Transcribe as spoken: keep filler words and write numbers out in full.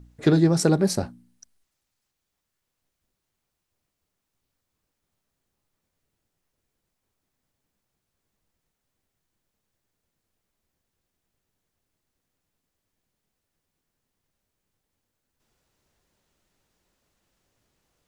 ¿Qué lo llevas a la mesa?